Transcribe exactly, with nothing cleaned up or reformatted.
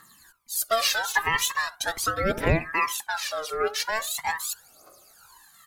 Species diversity takes into account our species' richness and